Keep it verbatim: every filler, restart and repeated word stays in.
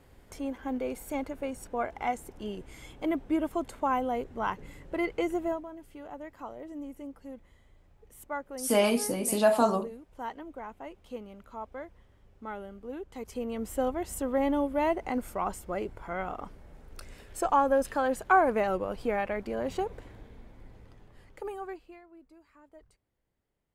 Hyundai Santa Fe Sport S E in a beautiful twilight black, but it is available in a few other colors, and these include sparkling sei, silver, sei, você já falou. Blue, platinum graphite, canyon copper, marlin blue, titanium silver, serrano red, and frost white pearl. So all those colors are available here at our dealership. Coming over here, we do have that